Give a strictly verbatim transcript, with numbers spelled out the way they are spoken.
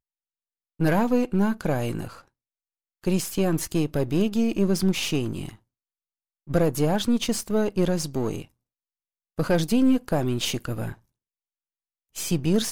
Нравы на окраинах. Крестьянские побеги и возмущения. Бродяжничество и разбои. Похождение Каменщикова. Сибирские